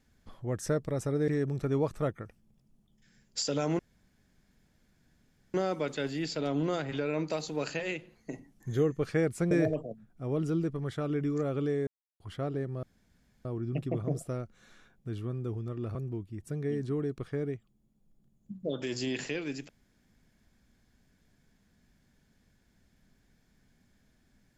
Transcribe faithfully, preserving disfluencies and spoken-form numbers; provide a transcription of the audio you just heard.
واتس اپ را سره دې مونږ ته د وخت راکړ. سلامونه بچاجي، سلامونه، هیلرم تاسو بخیر. جوړ په خیر. څنګه اول ځل په مشال ډیو راغله، خوشاله ما اوریدونکو به هم ستا د ژوند د هنر له هنبو کی څنګه یې جوړې په خیره؟ او دې جی خیر دې